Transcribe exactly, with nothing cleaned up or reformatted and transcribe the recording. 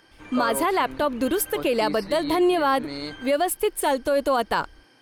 माझा लॅपटॉप दुरुस्त केल्याबद्दल धन्यवाद. व्यवस्थित चालतोय तो आता.